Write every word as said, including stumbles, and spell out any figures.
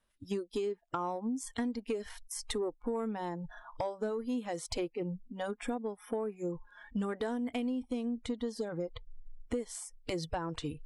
You give alms and gifts to a poor man, although he has taken no trouble for you, nor done anything to deserve it. This is bounty.